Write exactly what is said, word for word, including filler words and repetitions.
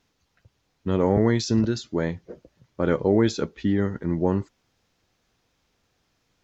Not always in this way, but I always appear in one form.